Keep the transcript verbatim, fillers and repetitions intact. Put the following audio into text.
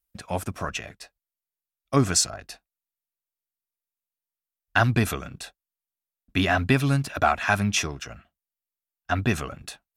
of the project. Oversight. Ambivalent. Be ambivalent about having children. Ambivalent.